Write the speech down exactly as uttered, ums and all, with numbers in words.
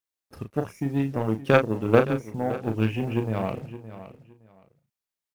être poursuivis dans le cadre de l'adossement au régime général.